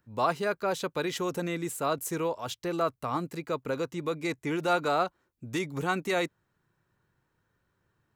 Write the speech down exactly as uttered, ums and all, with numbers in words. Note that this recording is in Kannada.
ಬಾಹ್ಯಾಕಾಶ ಪರಿಶೋಧನೆಲಿ ಸಾಧ್ಸಿರೋ ಅಷ್ಟೆಲ್ಲ ತಾಂತ್ರಿಕ ಪ್ರಗತಿ ಬಗ್ಗೆ ತಿಳ್ದಾಗ ದಿಗ್ಭ್ರಾಂತಿ ಆಯ್ತು.